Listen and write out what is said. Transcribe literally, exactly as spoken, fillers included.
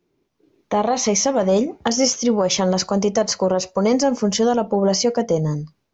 Terrassa i Sabadell es distribueixen les quantitats corresponents en funció de la població que tenen.